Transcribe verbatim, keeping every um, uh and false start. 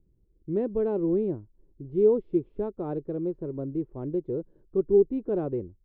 में बड़ा रोहें आं जे ओह् शिक्षा कार्यक्रमें सरबंधी फंड च कटौती करा दे न।